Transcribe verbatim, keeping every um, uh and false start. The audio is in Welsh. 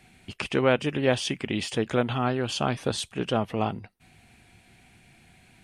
Ac dywedir Iesu Grist ei glanhau o saith ysbryd aflan.